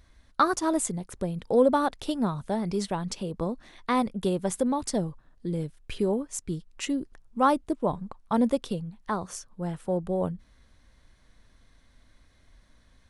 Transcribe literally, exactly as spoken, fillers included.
Aunt Allison explained all about King Arthur and his round table and gave us the motto, live pure, speak truth, right the wrong, honour the king, else wherefore born.